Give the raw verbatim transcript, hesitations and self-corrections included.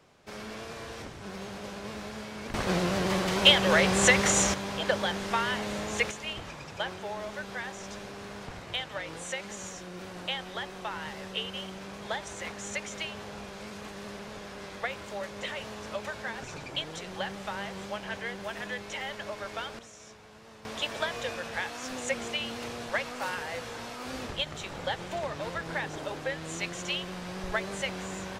And right six, into left five, sixty, left four over crest, and right six, and left five, eighty, left six, sixty, right four tightens over crest, into left five, one hundred, one ten over bumps, keep left over crest, sixty, right five, into left four over crest, open, sixty, right six,